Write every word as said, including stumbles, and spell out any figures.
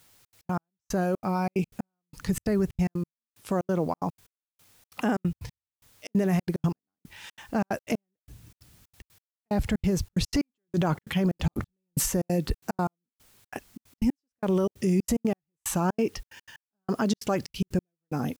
uh, so I um, could stay with him for a little while. Um, and then I had to go home. Uh, and after his procedure, the doctor came and talked to me and said, um, he's got a little oozing at his site. Um, I just like to keep him overnight.